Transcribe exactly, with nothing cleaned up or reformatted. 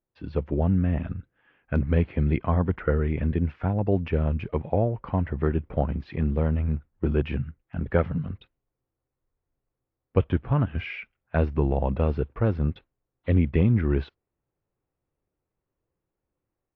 of one man, and make him the arbitrary and infallible judge of all controverted points in learning, religion, and government. But to punish, as the law does at present, any dangerous